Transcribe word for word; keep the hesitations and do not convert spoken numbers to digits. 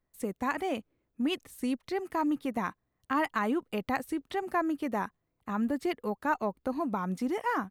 ᱥᱮᱛᱟᱜ ᱨᱮ ᱢᱤᱫ ᱥᱤᱯᱷᱴ ᱨᱮᱢ ᱠᱟᱹᱢᱤ ᱠᱮᱫᱟ ᱟᱨ ᱟᱹᱭᱩᱵ ᱮᱴᱟᱜ ᱥᱤᱯᱷᱴ ᱨᱮᱢ ᱠᱟᱹᱢᱤ ᱠᱮᱫᱟ ! ᱟᱢ ᱫᱚ ᱪᱮᱫ ᱚᱠᱟ ᱚᱠᱛᱚ ᱦᱚᱸ ᱵᱟᱢ ᱡᱤᱨᱟᱹᱜᱼᱟ ?